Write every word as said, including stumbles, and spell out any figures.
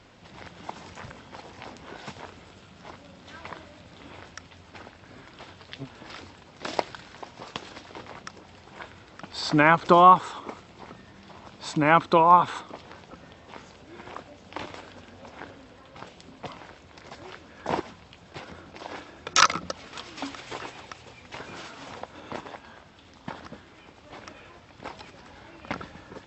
Snapped off, snapped off.